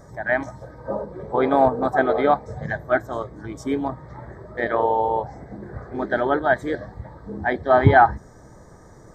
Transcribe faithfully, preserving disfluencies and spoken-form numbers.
queremos. Hoy no, no se nos dio, el esfuerzo lo hicimos, pero como te lo vuelvo a decir, hay todavía